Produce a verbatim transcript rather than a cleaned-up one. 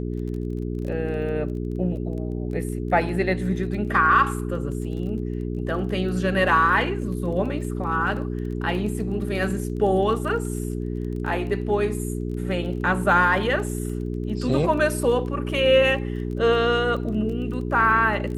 Uh, um, um, esse país ele é dividido em castas, assim. Então tem os generais, os homens, claro. Aí em segundo vem as esposas. Aí depois vem as aias. E tudo Sim. começou porque uh, o mundo tá,